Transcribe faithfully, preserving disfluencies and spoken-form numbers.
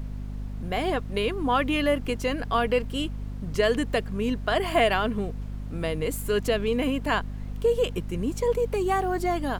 मैं अपने modular kitchen order की जल्द तकमील पर हैरान हूँ। मैंने सोचा भी नहीं था कि ये इतनी जल्दी तैयार हो जाएगा।